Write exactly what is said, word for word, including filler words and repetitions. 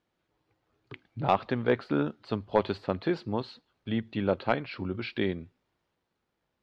Nach dem Wechsel zum Protestantismus blieb die Lateinschule bestehen.